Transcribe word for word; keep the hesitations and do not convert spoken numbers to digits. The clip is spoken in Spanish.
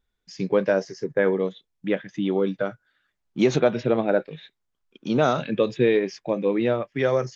cincuenta a sesenta euros, viajes ida y vuelta, y eso que antes era más baratos. Y nada, entonces cuando vi a- fui a Barcelona,